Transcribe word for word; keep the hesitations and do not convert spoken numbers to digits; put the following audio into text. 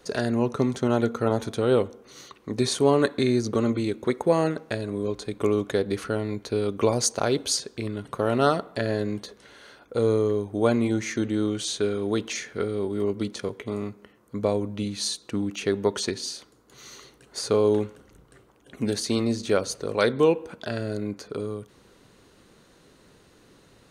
And welcome to another Cortana tutorial. This one is gonna be a quick one, and we will take a look at different uh, glass types in Cortana and uh, when you should use uh, which. Uh, we will be talking about these two checkboxes. So the scene is just a light bulb, and uh,